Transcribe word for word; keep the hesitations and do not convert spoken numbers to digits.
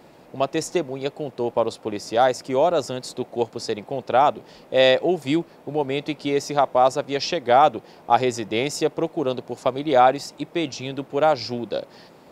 Uma testemunha contou para os policiais que horas antes do corpo ser encontrado, é, ouviu o momento em que esse rapaz havia chegado à residência procurando por familiares e pedindo por ajuda.